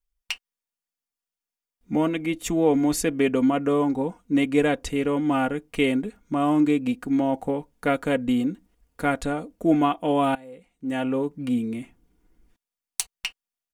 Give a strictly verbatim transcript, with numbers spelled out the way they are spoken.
Mon gi chwo mosebedo madongo nigi ratiro mar kend maonge gik moko kaka din kata kuma oaye nyalo ging'e.